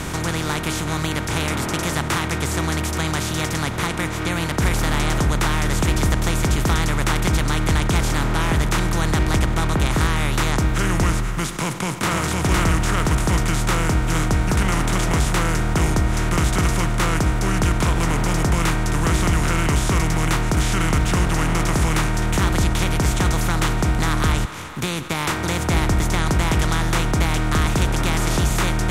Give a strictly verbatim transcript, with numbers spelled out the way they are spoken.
I really like her, she want me to pay her just because I pipe her. Can someone explain why she acting like Piper? There ain't a purse that I ever would buy her. The street is the place that you find her. If I touch a mic, then I catch it on fire. The team going up like a bubble, get higher, yeah. Hanging with Miss Puff Puff Pass. Off when I am trapped, what the fuck is that? Yeah, you can never touch my swag, no. Better stay the fuck back, or you get popped like my bubble buddy. The rest on your head ain't no settle money. This shit ain't a joke, there ain't nothing funny. Try what you can to struggle from me. Nah, I did that, lived that. This down bag on my leg bag. I hit the gas and she sit